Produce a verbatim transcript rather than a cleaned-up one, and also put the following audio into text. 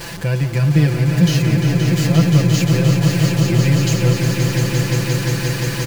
גלי, גם בימים קשים, בפרט במשבר, ימי משבר.